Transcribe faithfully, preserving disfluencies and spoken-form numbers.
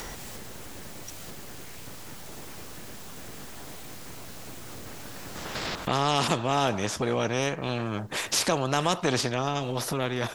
ああ、まあね、それはね。うん。しかもなまってるしな、オーストラリア。